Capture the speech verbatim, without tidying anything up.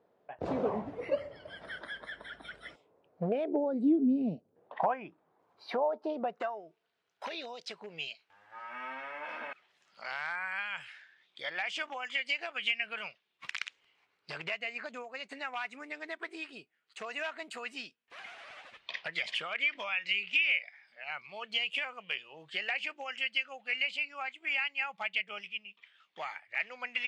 मैं बोल रही हूँ मैं होई सोच ही बताओ कोई हो सकूँ मैं आ कैलाशो बोल रहे का बचे न करूँ जगदा दादी को दो बजे इतना आवाज में नहीं पड़ेगी छोजी वाकन छोजी अच्छा छोजी बोल रही की मुँह देखियो भाई वो कैलाशो बोल रहे थे को कैलाश की आवाज भी यहाँ यहाँ फाटे टोल की नहीं वाह रानू मंडली